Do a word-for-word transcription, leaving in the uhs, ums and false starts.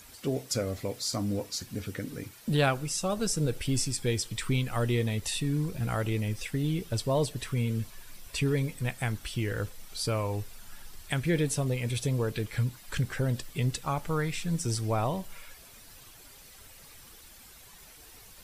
distort teraflops somewhat significantly. Yeah, we saw this in the P C space between R D N A two and R D N A three, as well as between Turing and Ampere. So Ampere did something interesting where it did con concurrent int operations as well.